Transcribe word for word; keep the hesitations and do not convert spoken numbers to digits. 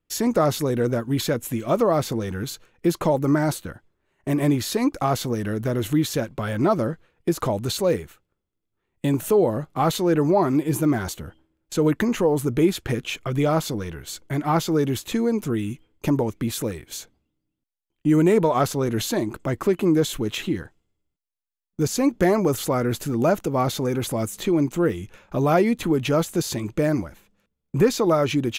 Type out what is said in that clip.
Synced oscillator that resets the other oscillators is called the master, and any synced oscillator that is reset by another is called the slave. In Thor, oscillator one is the master, so it controls the bass pitch of the oscillators, and oscillators two and three can both be slaves. You enable oscillator sync by clicking this switch here. The sync bandwidth sliders to the left of oscillator slots two and three allow you to adjust the sync bandwidth. This allows you to